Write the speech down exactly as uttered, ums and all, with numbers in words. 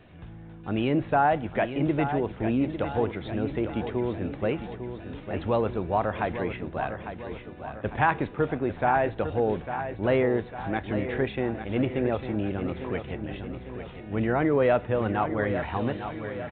On the inside, you've got individual sleeves to hold your snow safety tools in place, as well as a water hydration bladder. The pack is perfectly sized to hold layers, some extra nutrition, and anything else you need on those quick hit missions. When you're on your way uphill and not wearing your helmet,